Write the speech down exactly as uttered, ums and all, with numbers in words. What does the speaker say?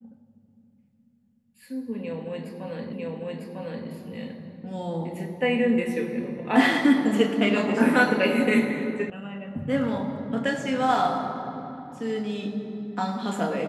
すぐに思いつかないですね。え、絶対いるんですよけど、あ、こんな子かなとか言って、ぜ名前がでも、私は普通にアン・ハサウェイ